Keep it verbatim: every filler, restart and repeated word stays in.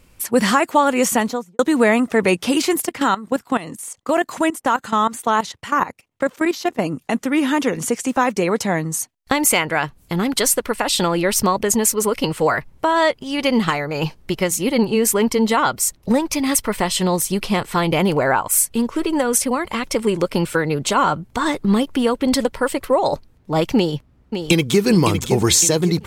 With high-quality essentials you'll be wearing for vacations to come with Quince. Go to quince.com slash pack for free shipping and three sixty-five day returns. I'm Sandra, and I'm just the professional your small business was looking for. But you didn't hire me because you didn't use LinkedIn Jobs. LinkedIn has professionals you can't find anywhere else, including those who aren't actively looking for a new job, but might be open to the perfect role, like me. Me. In a given month, a given, over seventy